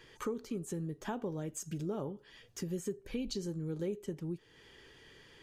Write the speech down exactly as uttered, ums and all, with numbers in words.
proteins and metabolites below to visit pages and related wikis.